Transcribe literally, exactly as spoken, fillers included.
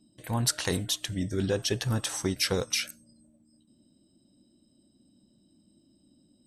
It once claimed to be the legitimate Free Church.